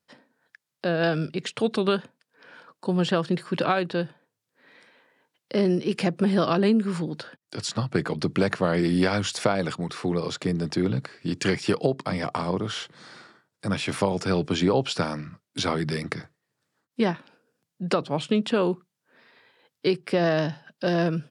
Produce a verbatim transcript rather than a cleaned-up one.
Um, ik stotterde, kon mezelf niet goed uiten. En ik heb me heel alleen gevoeld. Dat snap ik, op de plek waar je juist veilig moet voelen als kind natuurlijk. Je trekt je op aan je ouders. En als je valt, helpen ze je opstaan, zou je denken. Ja, dat was niet zo. Ik, uh, uh,